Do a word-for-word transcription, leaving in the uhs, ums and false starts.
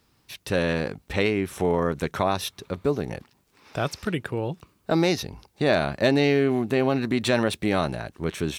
to pay for the cost of building it. That's pretty cool. Amazing. Yeah. And they they wanted to be generous beyond that, which was